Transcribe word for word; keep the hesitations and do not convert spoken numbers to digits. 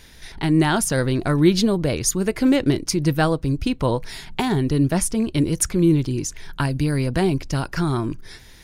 and now serving a regional base with a commitment to developing people and investing in its communities. Iberia Bank dot com.